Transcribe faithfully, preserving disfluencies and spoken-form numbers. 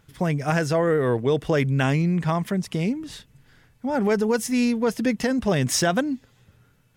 Playing has already or will play nine conference games. Come on, what's the what's the Big Ten playing? Seven?